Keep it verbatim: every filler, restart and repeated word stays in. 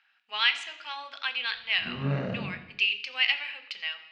Why so called, I do not know, nor, indeed, do I ever hope to know.